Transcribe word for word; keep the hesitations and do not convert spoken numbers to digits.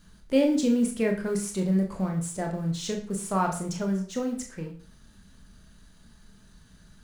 Then Jimmy Scarecrow stood in the corn stubble and shook with sobs until his joints creaked.